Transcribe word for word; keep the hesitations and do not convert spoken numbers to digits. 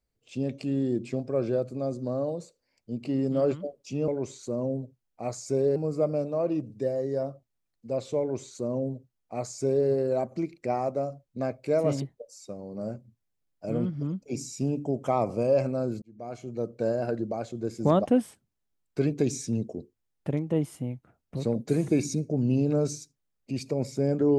tinha que tinha um projeto nas mãos em que nós Uhum. não tínhamos solução a ser, tínhamos a menor ideia da solução a ser aplicada naquela Sim. situação, né? Eram Uhum. trinta e cinco cavernas debaixo da terra, debaixo desses ba- Quantas? trinta e cinco. Trinta e cinco. São Putz. trinta e cinco minas que estão sendo